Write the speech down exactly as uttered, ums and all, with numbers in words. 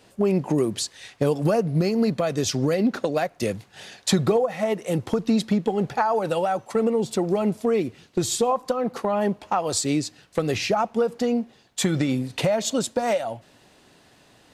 wing groups, you know, led mainly by this Wren Collective, to go ahead and put these people in power that allow criminals to run free. The soft on crime policies, from the shoplifting to the cashless bail,